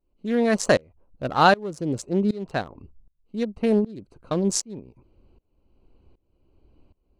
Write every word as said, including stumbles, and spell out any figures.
hearing I say that I was in this Indian town, he obtained leave to come and see me.